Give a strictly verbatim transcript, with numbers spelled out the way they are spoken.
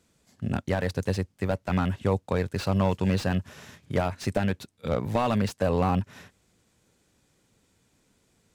Järjestöt esittivät tämän joukkoirtisanoutumisen ja sitä nyt valmistellaan.